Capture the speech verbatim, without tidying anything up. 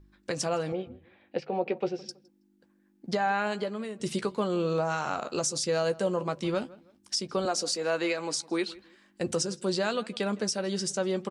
pensara de mí. Es como que pues es, ya, ya no me identifico con la, la sociedad heteronormativa, sí con la sociedad, digamos, queer. Entonces, pues ya lo que quieran pensar ellos está bien.